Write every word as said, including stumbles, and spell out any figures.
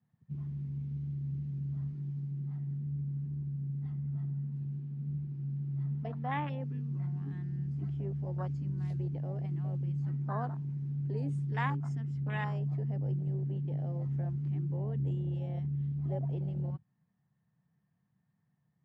Bye bye everyone. Thank you for watching my video and always support. Please like, subscribe to have a new video from Cambodia. Love anymore.